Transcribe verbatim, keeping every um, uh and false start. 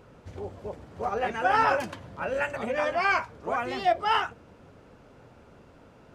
ඔව් අල්ලන්න අල්ලන්න අල්ලන්න මෙහෙම. රොටි එපා.